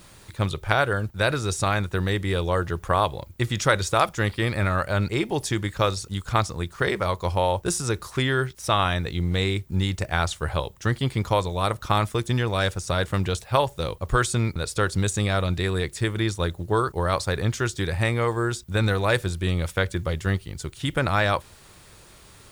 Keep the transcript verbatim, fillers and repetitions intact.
becomes a pattern, that is a sign that there may be a larger problem. If you try to stop drinking and are unable to because you constantly crave alcohol, this is a clear sign that you may need to ask for help. Drinking can cause a lot of conflict in your life aside from just health, though. A person that starts missing out on daily activities like work or outside interests due to hangovers, then their life is being affected by drinking. So keep an eye out